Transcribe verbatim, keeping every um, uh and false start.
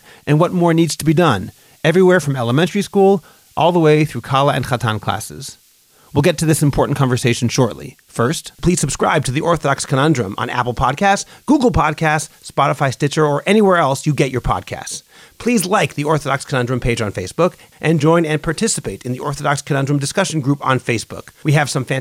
and what more needs to be done, everywhere from elementary school all the way through Kala and Chatan classes. We'll get to this important conversation shortly. First, please subscribe to The Orthodox Conundrum on Apple Podcasts, Google Podcasts, Spotify, Stitcher, or anywhere else you get your podcasts. Please like the Orthodox Conundrum page on Facebook and join and participate in the Orthodox Conundrum discussion group on Facebook. We have some fantastic